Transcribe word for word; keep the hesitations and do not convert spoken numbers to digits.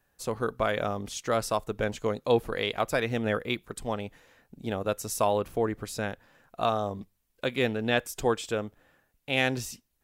So hurt by um, Struss off the bench going zero for eight. Outside of him, they were eight for twenty. You know, that's a solid forty percent. Um, again, the Nets torched him. And